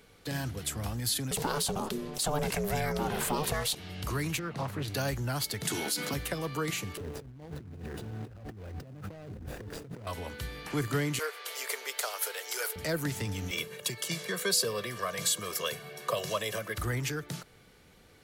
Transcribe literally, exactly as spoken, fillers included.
understand what's wrong as soon as possible. So when a conveyor motor falters, Grainger offers diagnostic tools like calibration kits and multimeters to help you identify and fix the problem. With Grainger, you can be confident you have everything you need to keep your facility running smoothly. Call one eight hundred Grainger